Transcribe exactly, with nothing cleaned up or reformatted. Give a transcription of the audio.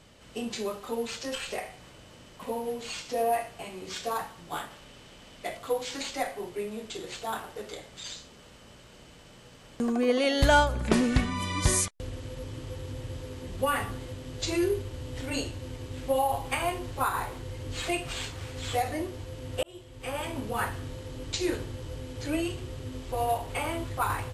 into a coaster step. Coaster, and you start one. That coaster step will bring you to the start of the dance. You really love me. One, two, three, four, and five, six, seven, eight, and one, two, three, four, and five.